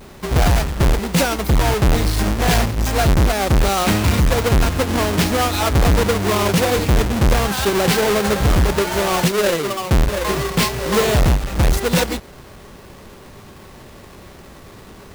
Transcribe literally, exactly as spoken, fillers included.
You down the phone reaching out, it's like Pavlov. He said when I come home drunk, I fuck it the wrong way. They do dumb shit like all on the run with the wrong way. Yeah, I still every